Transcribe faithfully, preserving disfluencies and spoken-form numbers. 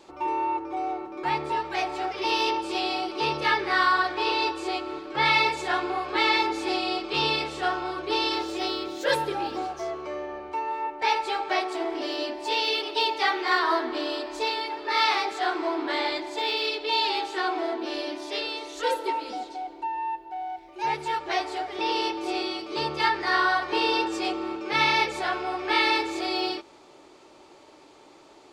Петю, Петю, хлібчик, дітям на обідчик, меншому менший, більшому більший, шустю біжить. Петю, Петю, хлібчик, дітям на обідчик, меншому менший, більшому більший, шустю біжить. Петю, Петю, хлібчик, дітям на обідчик, меншому менший.